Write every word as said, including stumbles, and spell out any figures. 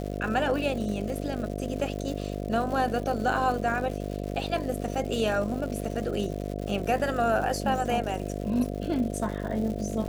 عماله اقول يعني الناس لما بتيجي تحكي ان هو ده طلقها وده عمل فيه، احنا بنستفاد ايه او هما بيستفادوا ايه؟ يعني بجد انا ما بقاش فاهمه ده يا بالظبط. مريم. صح، ايوه بالظبط.